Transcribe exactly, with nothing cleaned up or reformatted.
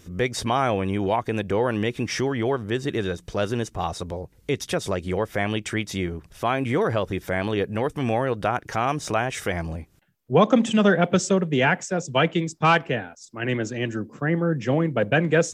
a big smile when you walk in the door and making sure your visit is as pleasant as possible. It's just like your family treats you. Find your healthy family at northmemorial.com slash family. Welcome to another episode of the Access Vikings podcast. My name is Andrew Kramer, joined by Ben Gessler.